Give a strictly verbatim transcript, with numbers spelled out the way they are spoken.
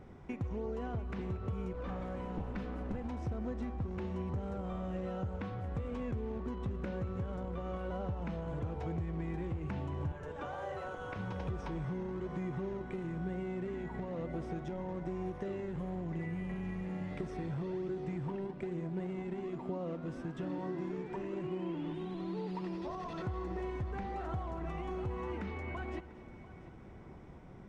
खोया के की पाया मैनू समझ कोई ना आया ये रोग जुदाइयां वाला रब ने मेरे ही लड़ लाया किसे होर दी हो के मेरे ख्वाब सजाउंदी ते होनी किसे होर दी हो के मेरे ख्वाब सजाउंदी ते होनी।